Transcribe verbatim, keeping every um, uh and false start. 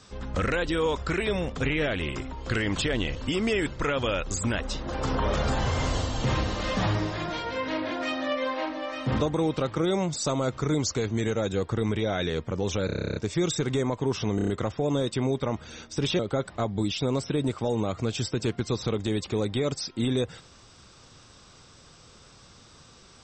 Радио Крым Реалии. Крымчане имеют право знать. Доброе утро, Крым. Самое крымское в мире радио Крым Реалии продолжает эфир. Сергей Макрушин у микрофона. Этим утром встречаю, как обычно, на средних волнах на частоте пятьсот сорок девять килогерц или